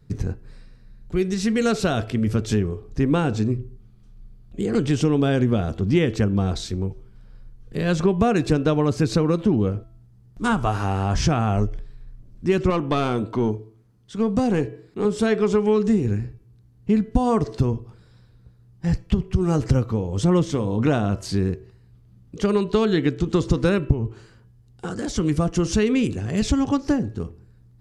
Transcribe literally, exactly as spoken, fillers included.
quindicimila sacchi mi facevo, ti immagini? Io non ci sono mai arrivato, dieci al massimo. E a sgobbare ci andavo alla stessa ora tua. Ma va, Charles, dietro al banco. Sgobbare non sai cosa vuol dire? Il porto è tutta un'altra cosa, lo so, grazie. Ciò non toglie che tutto sto tempo adesso mi faccio seimila e sono contento.